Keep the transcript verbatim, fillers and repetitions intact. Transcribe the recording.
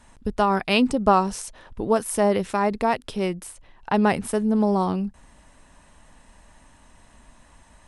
But thar ain't a boss but what said if I'd got kids, I might send them along.